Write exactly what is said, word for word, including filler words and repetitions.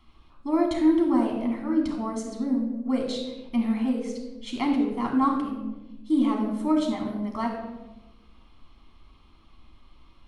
Laura turned away and hurried to Horace's room, which, in her haste, she entered without knocking, he having fortunately neglected